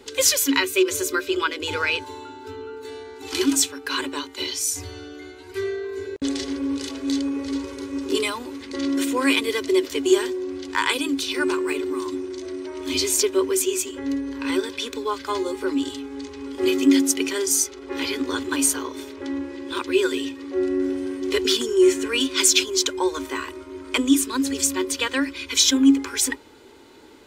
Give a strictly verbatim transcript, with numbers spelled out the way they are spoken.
It's just an essay Missus Murphy wanted me to write. I almost forgot about this. You know, before I ended up in Amphibia, I didn't care about right or wrong. I just did what was easy. I let people walk all over me. And I think that's because I didn't love myself. Not really. But meeting you three has changed all of that. And these months we've spent together have shown me the person